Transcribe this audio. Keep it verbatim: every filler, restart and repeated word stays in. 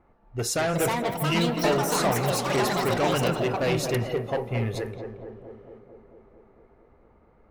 The sound, the sound of, of new pop songs is predominantly based in hip-hop music.